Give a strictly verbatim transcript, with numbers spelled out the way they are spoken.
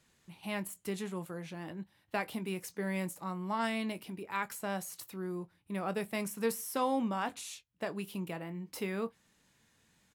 enhanced digital version that can be experienced online. It can be accessed through, you know, other things. So there's so much that we can get into.